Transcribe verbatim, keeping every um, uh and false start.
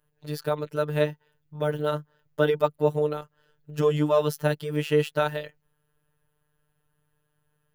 जिसका मतलब है बढ़ना, परिपक्व होना, जो युवावस्था की विशेषता है।